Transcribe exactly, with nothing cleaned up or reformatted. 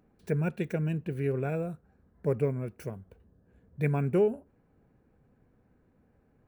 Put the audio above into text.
sistemáticamente violada por Donald Trump. Demandó